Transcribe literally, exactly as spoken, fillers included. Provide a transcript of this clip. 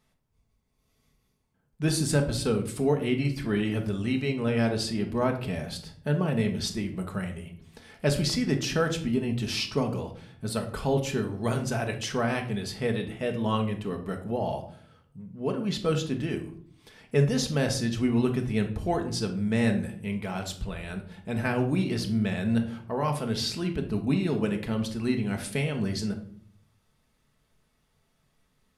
This is episode four eighty-three of the Leaving Laodicea broadcast, and my name is Steve McCraney. As we see the church beginning to struggle as our culture runs out of track and is headed headlong into a brick wall, what are we supposed to do? In this message, we will look at the importance of men in God's plan and how we as men are often asleep at the wheel when it comes to leading our families in the